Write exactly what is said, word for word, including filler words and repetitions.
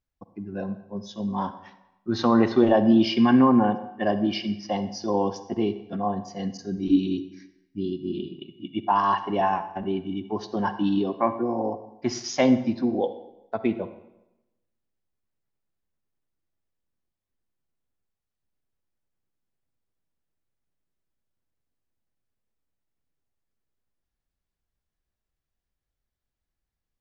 dove un po', insomma, dove sono le sue radici, ma non radici in senso stretto, no? In senso di, di- di- di patria, di, di- di posto natio, proprio che senti tuo, capito?